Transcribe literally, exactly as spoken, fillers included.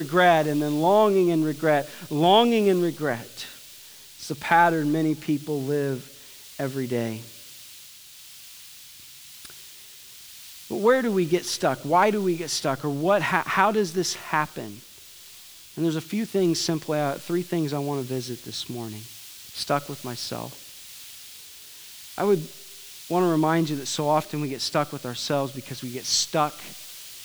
regret, and then longing and regret, longing and regret. It's the pattern many people live every day. But where do we get stuck? Why do we get stuck? Or what? How, how does this happen? And there's a few things simply, uh, three things I want to visit this morning. Stuck with myself. I would want to remind you that so often we get stuck with ourselves because we get stuck